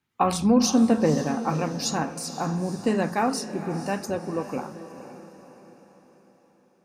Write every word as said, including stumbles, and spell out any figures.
Els murs són de pedra, arrebossats amb morter de calç i pintats de color clar.